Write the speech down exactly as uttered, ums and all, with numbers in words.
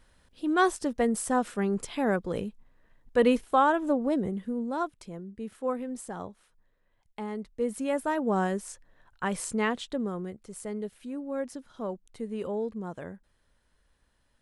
He must have been suffering terribly, but he thought of the women who loved him before himself, and, busy as I was, I snatched a moment to send a few words of hope to the old mother.